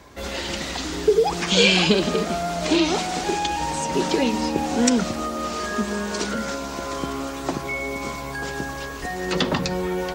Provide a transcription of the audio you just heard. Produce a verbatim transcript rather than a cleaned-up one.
Sweet dreams. Mm.